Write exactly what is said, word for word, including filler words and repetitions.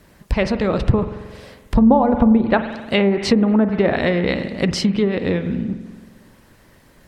passer det også på, på mål og på meter øh, til nogle af de der øh, antikke øh,